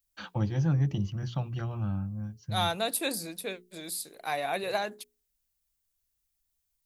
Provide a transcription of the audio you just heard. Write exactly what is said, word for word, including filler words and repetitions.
我觉得这种就典型的双标了，那真的。啊，那确实确实是，哎呀，而且他